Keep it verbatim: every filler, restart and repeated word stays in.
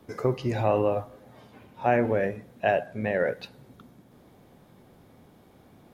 Coquihalla Highway at Merritt.